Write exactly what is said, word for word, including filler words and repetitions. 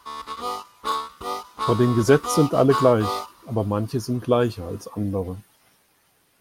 Vor dem Gesetz sind alle gleich, aber manche sind gleicher als andere.